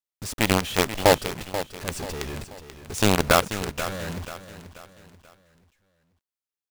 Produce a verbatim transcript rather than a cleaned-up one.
The speeding ship halted, hesitated, but seemed about to return.